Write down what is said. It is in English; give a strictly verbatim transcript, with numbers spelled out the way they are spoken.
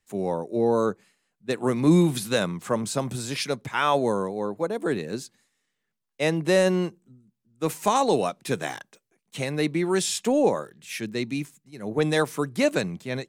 for, or that removes them from some position of power or whatever it is. And then the follow-up to that, can they be restored? Should they be, you know, when they're forgiven, can it,